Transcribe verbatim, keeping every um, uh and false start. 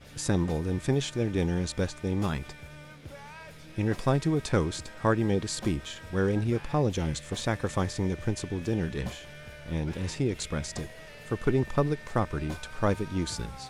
assembled and finished their dinner as best they might. In reply to a toast, Hardy made a speech wherein he apologized for sacrificing the principal dinner dish, and, as he expressed it, for putting public property to private uses.